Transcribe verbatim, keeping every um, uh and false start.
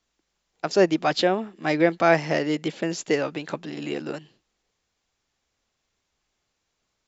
After her departure, my grandpa had a different state of being completely alone.